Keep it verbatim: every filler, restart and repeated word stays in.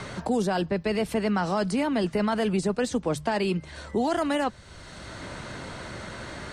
Acusa el P P de fer demagògia amb el tema del visor pressupostari. Hugo Romero